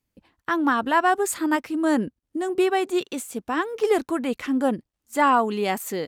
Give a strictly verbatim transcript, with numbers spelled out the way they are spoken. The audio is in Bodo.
आं माब्लाबाबो सानाखैमोन नों बेबायदि इसेबां गिलिरखौ दैखांगोन, जावलियासो!